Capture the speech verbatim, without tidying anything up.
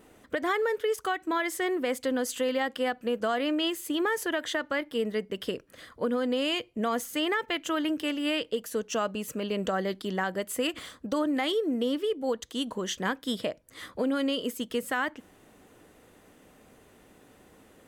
प्रधानमंत्री Scott Morrison western Australia के अपने दौरे में सीमा सुरक्षा पर केंद्रित दिखे। उन्होंने नौसेना पेट्रोलिंग के लिए एक सौ चौबीस मिलियन डॉलर की लागत से दो नई नेवी बोट की घोषणा की है। उन्होंने इसी के साथ